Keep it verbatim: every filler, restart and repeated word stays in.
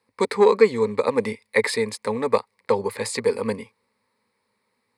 ꯄꯨꯊꯣꯛꯑꯒ ꯌꯣꯟꯕ ꯑꯃꯗꯤ ꯑꯦꯛꯁꯆꯦꯟꯖ ꯇꯧꯅꯕ ꯇꯧꯕ ꯐꯦꯁꯇꯤꯚꯦꯜ ꯑꯃꯅꯤ꯫